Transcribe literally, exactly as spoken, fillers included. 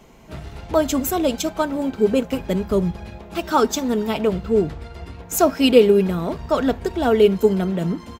Bọn chúng ra lệnh cho con hung thú bên cạnh tấn công. Thạch Hạo chẳng ngần ngại đồng thủ. Sau khi đẩy lùi nó, cậu lập tức lao lên vùng nắm đấm,